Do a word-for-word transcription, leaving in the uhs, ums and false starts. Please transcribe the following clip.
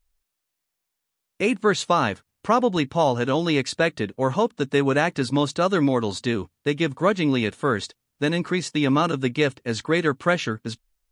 eight verse five, probably Paul had only expected or hoped that they would act as most other mortals do, they give grudgingly at first, then increase the amount of the gift as greater pressure is